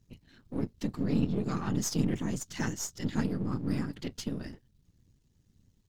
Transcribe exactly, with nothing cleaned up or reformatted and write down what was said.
or the grade you got on a standardized test and how your mom reacted to it.